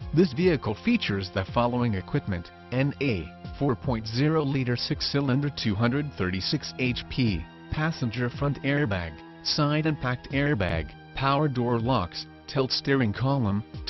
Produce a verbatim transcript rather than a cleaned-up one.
This vehicle features the following equipment: N A four point oh liter six-cylinder two hundred thirty-six horsepower, passenger front airbag, side impact airbag, power door locks, tilt steering column,